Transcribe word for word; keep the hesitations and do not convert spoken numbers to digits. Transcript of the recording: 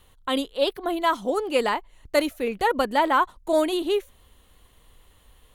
आणि एक महिना होऊन गेलाय तरी फिल्टर बदलायला कोणीही